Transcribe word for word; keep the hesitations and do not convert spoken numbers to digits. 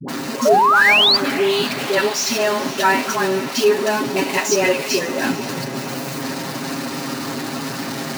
While on the V, Devil's Tail, Giant Clone, Teardom, and Asiatic Teardom.